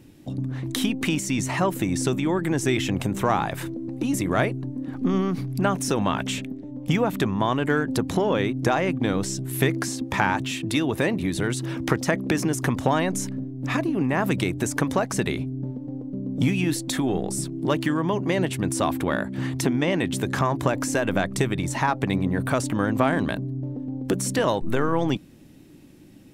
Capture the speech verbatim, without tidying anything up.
Keep P Cs healthy so the organization can thrive. Easy, right? Mm, not so much. You have to monitor, deploy, diagnose, fix, patch, deal with end users, protect business compliance. How do you navigate this complexity? You use tools, like your remote management software, to manage the complex set of activities happening in your customer environment. But still, there are only